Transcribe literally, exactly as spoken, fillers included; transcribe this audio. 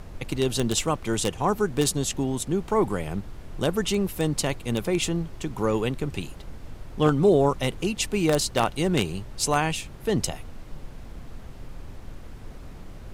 Executives and disruptors at Harvard Business School's new program, Leveraging FinTech Innovation to Grow and Compete. Learn more at hbs.me slash fintech.